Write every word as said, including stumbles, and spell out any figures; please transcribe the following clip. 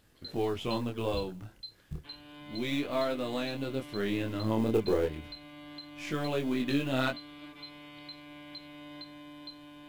force on the globe. We are the land of the free and the home of the brave. Surely we do not